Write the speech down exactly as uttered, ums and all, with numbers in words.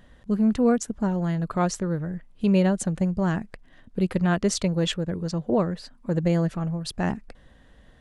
Looking towards the plowland across the river, he made out something black, but he could not distinguish whether it was a horse or the bailiff on horseback.